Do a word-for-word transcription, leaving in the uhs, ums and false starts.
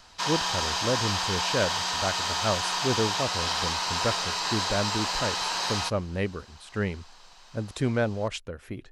Woodcutter led him to a shed at the back of the house, whither water had been conducted through bamboo pipes from some neighboring stream, and the two men washed their feet.